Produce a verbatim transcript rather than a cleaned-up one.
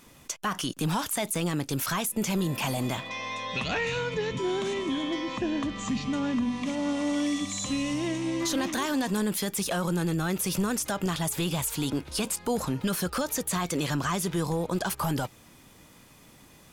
Bucky, dem Hochzeitssänger mit dem freisten Terminkalender. dreihundertneunundvierzig neunundneunzig Schon ab dreihundertneunundvierzig Euro neunundneunzig nonstop nach Las Vegas fliegen. Jetzt buchen, nur für kurze Zeit in Ihrem Reisebüro und auf Condor.